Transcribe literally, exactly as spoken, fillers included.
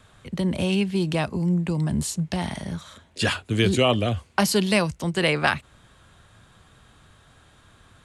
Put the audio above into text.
Den eviga ungdomens bär. Ja, det vet ju alla. Alltså låter inte det vackert?